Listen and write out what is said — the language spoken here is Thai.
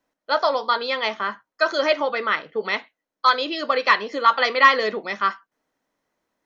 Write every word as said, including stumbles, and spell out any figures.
แล้วตกลงตอนนี้ยังไงคะก็คือให้โทรไปใหม่ถูกไหมตอนนี้พี่คือบริการนี้คือรับอะไรไม่ได้เลยถูกไหมคะ